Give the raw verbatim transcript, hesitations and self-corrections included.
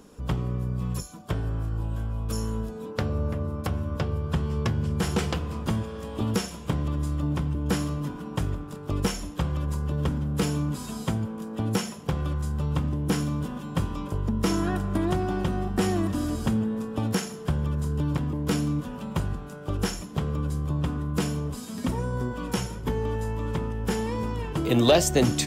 In less than